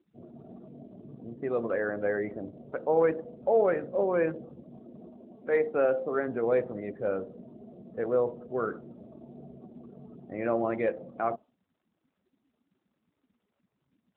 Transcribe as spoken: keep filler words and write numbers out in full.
You see a little bit of air in there. You can always, always, always face the syringe away from you because it will squirt, and you don't want to get alcohol.